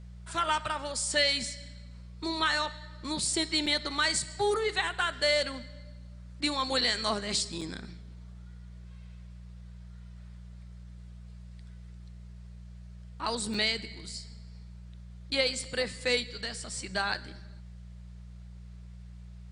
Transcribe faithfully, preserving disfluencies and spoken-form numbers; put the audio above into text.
falar para vocês no maior, no sentimento mais puro e verdadeiro de uma mulher nordestina. Aos médicos e ex-prefeito dessa cidade,